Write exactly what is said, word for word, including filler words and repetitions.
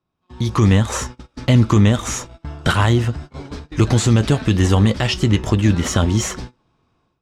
E-commerce, M-commerce, Drive, le consommateur peut désormais acheter des produits ou des services